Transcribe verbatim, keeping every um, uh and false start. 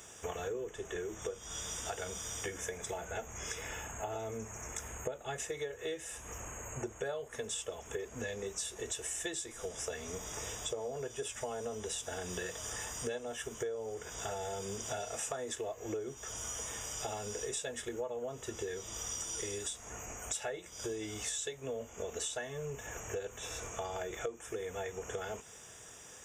what I ought to do, but I don't do things like that. Um, but I figure if the bell can stop it, then it's it's a physical thing, so I want to just try and understand it. Then I shall build um, a phase lock loop, and essentially what I want to do is take the signal or the sound that I hopefully am able to amp